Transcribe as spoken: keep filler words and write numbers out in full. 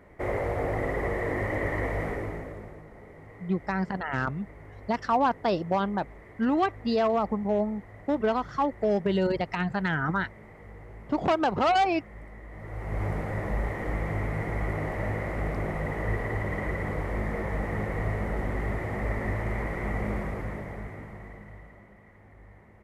อยู่กลางสนามและเขาอะเตะบอลแบบลวดเดียวอะคุณพงษ์ปุ๊บแล้วก็เข้าโกไปเลยแต่กลางสนามอะทุกคนแบบเฮ้ย